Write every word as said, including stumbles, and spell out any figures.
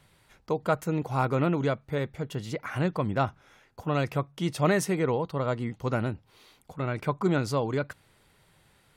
똑같은 과거는 우리 앞에 펼쳐지지 않을 겁니다. 코로나를 겪기 전의 세계로 돌아가기보다는 코로나를 겪으면서 우리가